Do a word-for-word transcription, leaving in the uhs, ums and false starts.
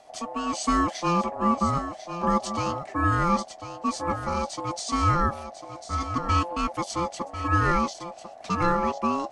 To be associated with bloodstained Christ is referred to itself, and the magnificence of Christ can only be